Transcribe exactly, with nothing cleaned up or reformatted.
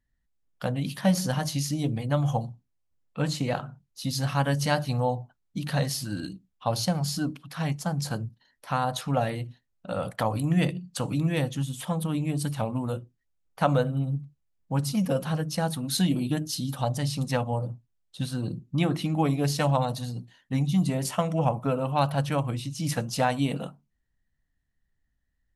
感觉一开始他其实也没那么红，而且啊，其实他的家庭哦，一开始好像是不太赞成他出来呃搞音乐、走音乐，就是创作音乐这条路的。他们，我记得他的家族是有一个集团在新加坡的，就是你有听过一个笑话吗？就是林俊杰唱不好歌的话，他就要回去继承家业了。